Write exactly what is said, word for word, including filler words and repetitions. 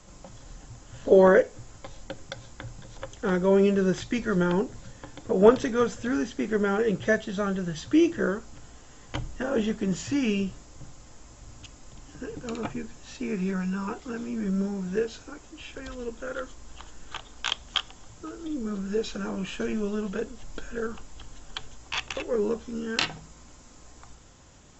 for it uh, going into the speaker mount. But once it goes through the speaker mount and catches onto the speaker, now as you can see, I don't know if you can see it here or not. Let me remove this so I can show you a little better. Let me move this and I will show you a little bit better what we're looking at.